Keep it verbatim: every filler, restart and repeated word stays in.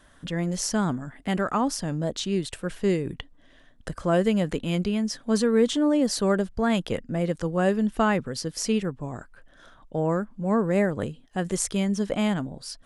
during the summer and are also much used for food. The clothing of the Indians was originally a sort of blanket made of the woven fibers of cedar bark, or, more rarely, of the skins of animals,